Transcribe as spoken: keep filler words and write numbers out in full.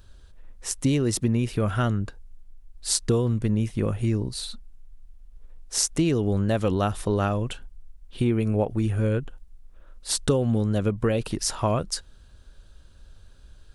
Steel is beneath your hand, stone beneath your heels. Steel will never laugh aloud, hearing what we heard. Stone will never break its heart,